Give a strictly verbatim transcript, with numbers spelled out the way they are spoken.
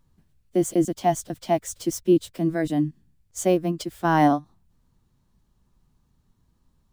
This is a test of text-to-speech conversion. Saving to file.